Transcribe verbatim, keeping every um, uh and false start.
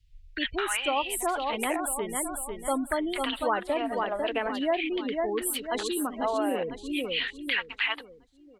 इथे स्टॉकचं analysis, company quarter quarter yearly reports अशी माहिती मिळेल.